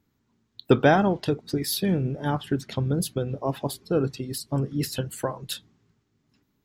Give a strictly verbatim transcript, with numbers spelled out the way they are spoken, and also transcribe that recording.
The battle took place soon after the commencement of hostilities on the Eastern Front.